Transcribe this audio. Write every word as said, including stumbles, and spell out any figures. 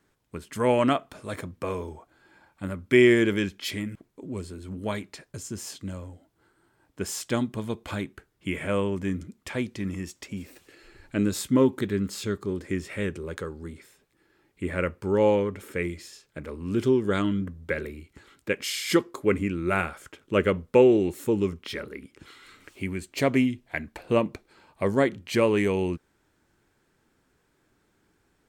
was drawn up like a bow, and the beard of his chin was as white as the snow. The stump of a pipe he held in tight in his teeth, and the smoke it encircled his head like a wreath. He had a broad face and a little round belly that shook when he laughed like a bowl full of jelly. He was chubby and plump, a right jolly old